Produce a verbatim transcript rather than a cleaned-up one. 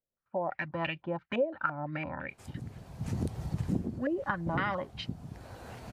for a better gift in our marriage. We acknowledge